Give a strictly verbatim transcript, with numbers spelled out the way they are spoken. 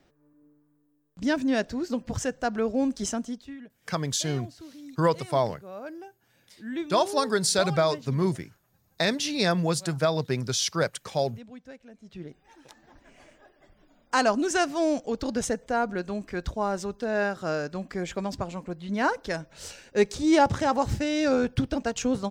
Bienvenue à tous donc pour cette table ronde qui s'intitule Coming Soon, who wrote the following. Dolph Lundgren said about the movie, M G M was developing the script called... Débrouille-toi avec l'intitulé. Alors, nous avons autour de cette table donc trois auteurs. Euh, donc, je commence par Jean-Claude Dugnac, euh, qui, après avoir fait euh, tout un tas de choses dans